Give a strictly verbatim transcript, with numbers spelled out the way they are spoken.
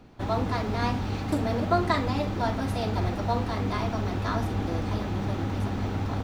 ป้องกันได้ถึงแม้ไม่ป้องกันได้ร้อยเปอร์เซ็นต์แต่มันก็ป้องกันได้ประมาณเก้าสิบเลยถ้ายังไม่เคยมีเพศสัมพันธ์มาก่อน